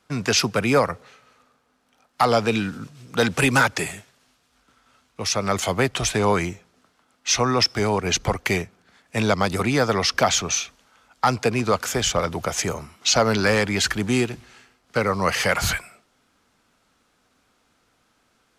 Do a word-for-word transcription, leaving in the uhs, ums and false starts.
superior a la del, del primate. Los analfabetos de hoy son los peores porque, en la mayoría de los casos, han tenido acceso a la educación. Saben leer y escribir, pero no ejercen.